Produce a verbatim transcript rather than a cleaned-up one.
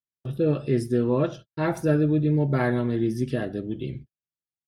ازدواج حرف زده بودیم و برنامه ریزی کرده بودیم.